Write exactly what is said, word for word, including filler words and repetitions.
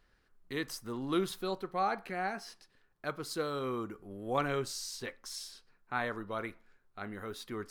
It's the Loose Filter Podcast, episode one oh six. Hi, everybody. I'm your host, Stuart